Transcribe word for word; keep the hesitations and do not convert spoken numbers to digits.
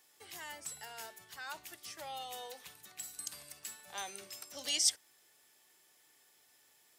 It has a Paw Patrol um, police